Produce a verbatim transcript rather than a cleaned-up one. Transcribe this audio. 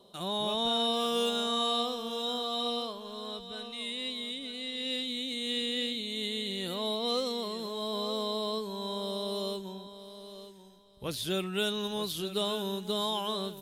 وسر المستودع